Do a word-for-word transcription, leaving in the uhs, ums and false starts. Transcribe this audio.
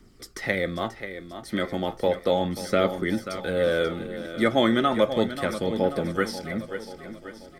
tema, tema som jag kommer att prata om särskilt. Eh, jag har ju min andra podcast för att prata om wrestling.